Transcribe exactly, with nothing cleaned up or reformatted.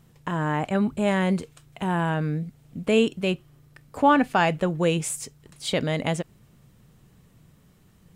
uh, and and um, they they quantified the waste shipment as